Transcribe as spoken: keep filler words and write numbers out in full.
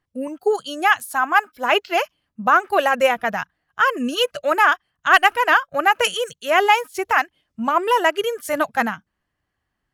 ᱩᱱᱠᱩ ᱤᱧᱟᱹᱜ ᱥᱟᱢᱟᱱ ᱯᱷᱞᱟᱭᱤᱴ ᱨᱮ ᱵᱟᱝ ᱠᱚ ᱞᱟᱫᱮ ᱟᱠᱟᱫᱟ ᱟᱨ ᱱᱤᱛ ᱚᱱᱟ ᱟᱫ ᱟᱠᱟᱱᱟ ᱚᱱᱟᱛᱮ ᱤᱧ ᱮᱭᱟᱨᱞᱟᱭᱮᱱᱥ ᱪᱮᱛᱟᱱ ᱢᱟᱢᱞᱟ ᱞᱟᱹᱜᱤᱫᱤᱧ ᱥᱮᱱᱚᱜ ᱠᱟᱱᱟ ᱾